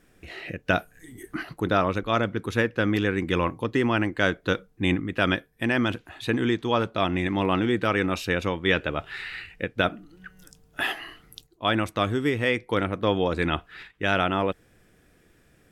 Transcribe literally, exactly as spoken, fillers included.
että kun täällä on se kaksi pilkku seitsemän miljardin kilon kotimainen käyttö, niin mitä me enemmän sen yli tuotetaan, niin me ollaan ylitarjonnassa ja se on vietävä. Että ainoastaan hyvin heikkoina satovuosina jäädään alle